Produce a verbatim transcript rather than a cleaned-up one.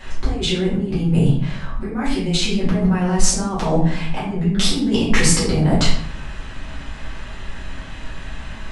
pleasure in meeting me, remarking that she had read my last novel and had been keenly interested in it.